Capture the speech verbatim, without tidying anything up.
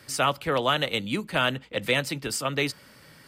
South Carolina and UConn advancing to Sunday's